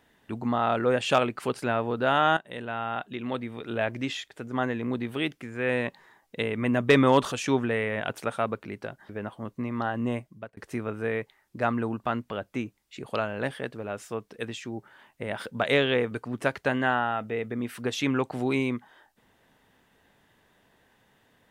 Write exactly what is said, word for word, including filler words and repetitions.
דוגמה, לא ישר לקפוץ לעבודה, אלא ללמוד, להקדיש קצת זמן ללימוד עברית, כי זה מנבא מאוד חשוב להצלחה בקליטה. ואנחנו נותנים מענה בתקציב הזה גם לאולפן פרטי, שיכולה ללכת ולעשות איזשהו בערב, בקבוצה קטנה, במפגשים לא קבועים,